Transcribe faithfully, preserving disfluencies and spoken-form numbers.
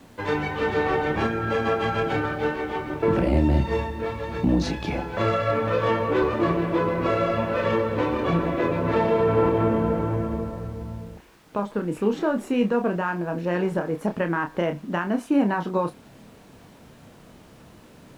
Время музыки. Poštovani slušalci, dobar dan vam želi Zorica Premate. Danas je naš gost